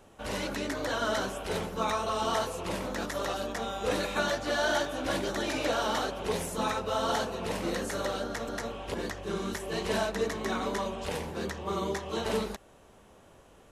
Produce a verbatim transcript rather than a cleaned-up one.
الناس ترفع راسنا ونقرأ والحاجات مقضيات والصعبات متيسرة ردوا استجاب الدعوة وشفت موطن